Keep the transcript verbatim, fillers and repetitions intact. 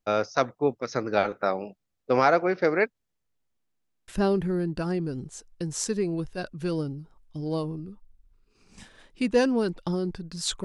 अ, सबको पसंद करता हूँ। तुम्हारा कोई favourite? Found her in diamonds and sitting with that villain alone. He then went on to describe